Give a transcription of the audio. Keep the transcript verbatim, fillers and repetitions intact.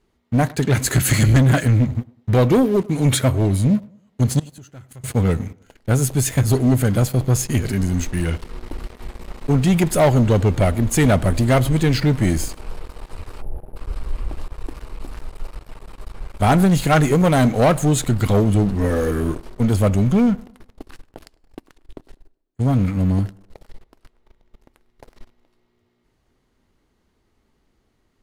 nackte, glatzköpfige Männer in bordeauxroten Unterhosen uns nicht so stark verfolgen. Das ist bisher so ungefähr das, was passiert in diesem Spiel. Und die gibt's auch im Doppelpack, im Zehnerpack. Die gab's mit den Schlüppis. Waren wir nicht gerade irgendwo an einem Ort, wo es gegrau so und es war dunkel? Wo waren wir nochmal?